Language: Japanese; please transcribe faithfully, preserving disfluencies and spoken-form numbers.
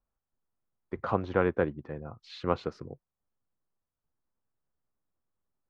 て感じられたりみたいなしました、その。